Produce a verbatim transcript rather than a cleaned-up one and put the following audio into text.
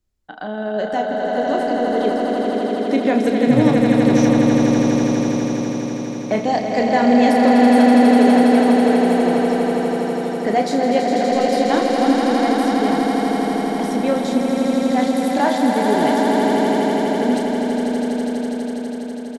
А, этапе подготовки говорит: ты прям заглянула мне в душу. Это когда мне сто процентов доверяют, я могу это сделать. Когда человек приходит сюда, он доверяет себе. А себе очень, кажется, страшно доверять.